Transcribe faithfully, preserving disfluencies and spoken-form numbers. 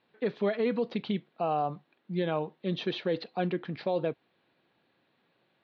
if we're able to keep, um, you know, interest rates under control, that